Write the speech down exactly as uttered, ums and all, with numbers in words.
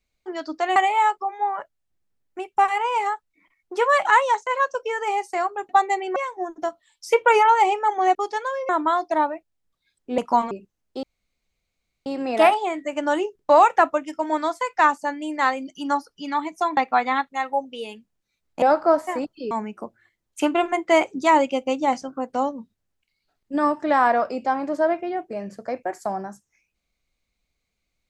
tú te le parejas como mi pareja. Yo me, ay, hace rato que yo dejé ese hombre, pandemia juntos. Sí, pero yo lo dejé y me mudé, pero usted no vive mamá otra vez. Le conocí. Y, y mira, que hay gente que no le importa, porque como no se casan ni nada, y, y no, y no son que vayan a tener algún bien loco, sí, económico. Simplemente ya, de que, que ya, eso fue todo. No, claro, y también tú sabes que yo pienso que hay personas